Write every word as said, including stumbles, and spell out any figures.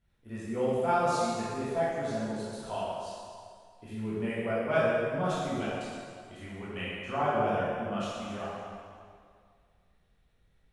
It is the old fallacy that the effect resembles its cause. If you would make wet weather, it must be wet. If you would make dry weather, it must be dry.